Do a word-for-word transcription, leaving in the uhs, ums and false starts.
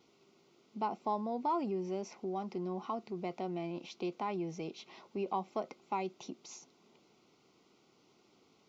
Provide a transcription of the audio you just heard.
but for mobile users who want to know how to better manage data usage we offered five tips